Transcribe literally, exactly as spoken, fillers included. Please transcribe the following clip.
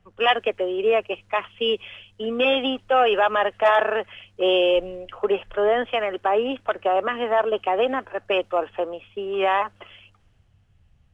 ejemplar que te diría que es casi inédito y va a marcar eh, jurisprudencia en el país, porque además de darle cadena perpetua al femicida,